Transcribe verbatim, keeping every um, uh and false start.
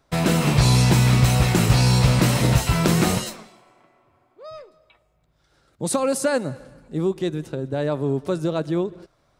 Bonsoir le Sun, et vous qui êtes derrière vos postes de radio.